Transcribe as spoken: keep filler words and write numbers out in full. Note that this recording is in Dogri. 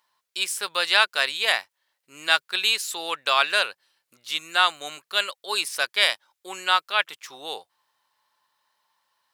इस बजह करियै नकली सौ डालर जिन्ना मुमकन होई सकै उन्ना घट्ट छुहो।